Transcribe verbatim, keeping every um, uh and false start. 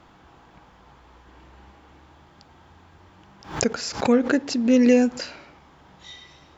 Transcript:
так сколько тебе лет